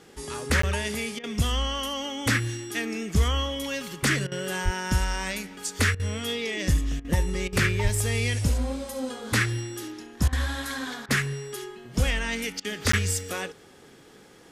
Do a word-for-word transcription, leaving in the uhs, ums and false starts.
I wanna hear you moan and groan with delight. Oh yeah, let me hear you saying ooh, ah, when I hit your G-spot.